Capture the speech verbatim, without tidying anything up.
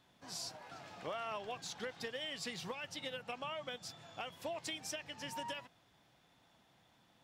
Well, what script it is, he's writing it at the moment, and fourteen seconds is the deficit.